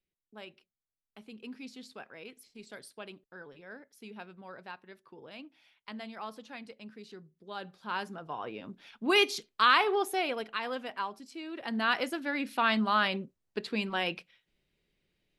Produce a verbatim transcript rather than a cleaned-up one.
like, I think increase your sweat rate. So you start sweating earlier. So you have a more evaporative cooling. And then you're also trying to increase your blood plasma volume, which I will say, like, I live at altitude, and that is a very fine line between like